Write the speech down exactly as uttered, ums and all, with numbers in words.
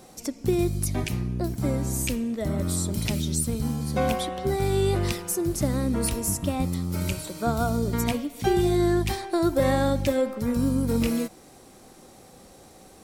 Just a bit of this and that. Sometimes you sing, sometimes you play, sometimes we scat. But most of all, it's how you feel about the groove. And when you